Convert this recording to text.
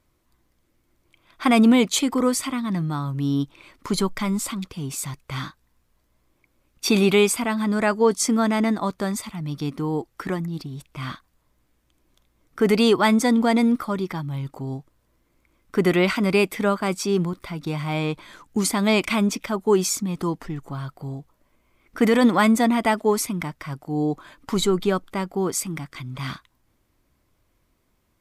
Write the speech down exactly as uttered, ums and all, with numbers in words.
하나님을 최고로 사랑하는 마음이 부족한 상태에 있었다. 진리를 사랑하노라고 증언하는 어떤 사람에게도 그런 일이 있다. 그들이 완전과는 거리가 멀고 그들을 하늘에 들어가지 못하게 할 우상을 간직하고 있음에도 불구하고 그들은 완전하다고 생각하고 부족이 없다고 생각한다.